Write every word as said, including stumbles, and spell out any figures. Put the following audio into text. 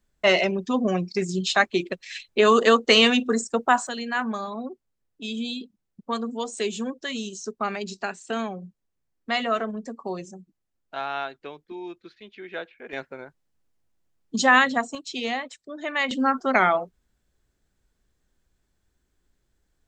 É, é muito ruim, crise de enxaqueca. Eu, eu tenho, e por isso que eu passo ali na mão. E quando você junta isso com a meditação, melhora muita coisa. Ah, então tu, tu sentiu já a diferença, né? Já, já senti, é tipo um remédio natural.